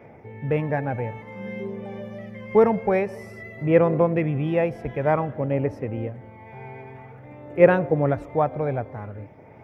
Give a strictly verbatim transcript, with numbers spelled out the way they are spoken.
vengan a ver. Fueron pues, vieron dónde vivía y se quedaron con él ese día. Eran como las cuatro de la tarde.